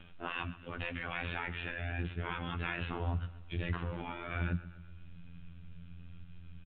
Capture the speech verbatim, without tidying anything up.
Au début, c'est vraiment intéressant. Tu découvres